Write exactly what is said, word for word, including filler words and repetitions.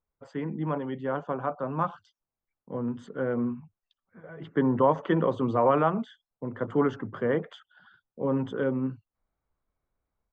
Jahrzehnten, die man im Idealfall hat, dann macht. Und ähm, ich bin ein Dorfkind aus dem Sauerland und katholisch geprägt. Und ähm,